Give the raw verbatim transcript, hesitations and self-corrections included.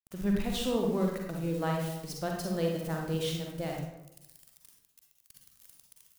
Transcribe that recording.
The perpetual work of your life is but to lay the foundation of death.